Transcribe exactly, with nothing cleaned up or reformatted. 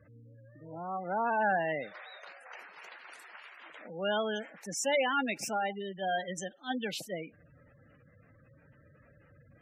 All right. Well, to say I'm excited uh, is an understatement.